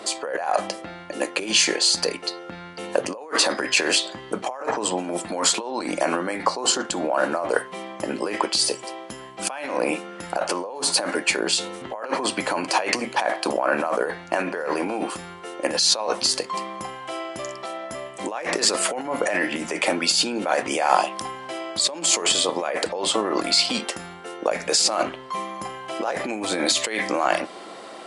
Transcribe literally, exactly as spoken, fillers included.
spread out in a gaseous state. At lower temperatures, the particles will move more slowly and remain closer to one another in the liquid state. Finally, at the lowest temperatures, particles become tightly packed to one another and barely move in a solid state. Light is a form of energy that can be seen by the eye. Some sources of light also release heat, like the sun. Light moves in a straight line,